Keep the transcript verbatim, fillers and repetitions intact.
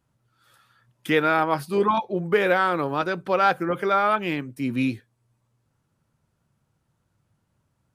que nada más duró un verano, una temporada, creo que la daban en M T V.